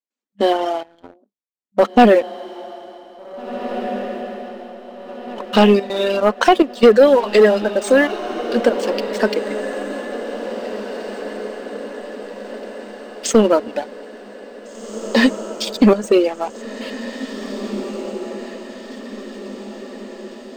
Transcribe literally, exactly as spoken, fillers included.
ああ、わかる。わかる。わかるけど、え、でもなんかそれ、歌避け、避けてる。そうなんだ。聞きません、やば。